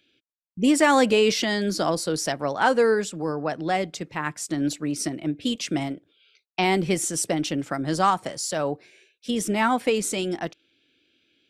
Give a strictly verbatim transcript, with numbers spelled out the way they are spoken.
These allegations, also several others, were what led to Paxton's recent impeachment and his suspension from his office. So he's now facing a